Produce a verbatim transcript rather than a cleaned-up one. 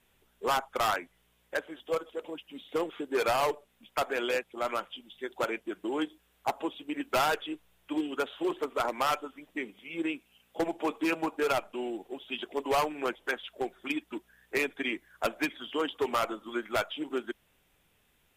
lá atrás. Essa história que a Constituição Federal estabelece lá no artigo cento e quarenta e dois a possibilidade do, das Forças Armadas intervirem como poder moderador, ou seja, quando há uma espécie de conflito entre as decisões tomadas do Legislativo e do Executivo,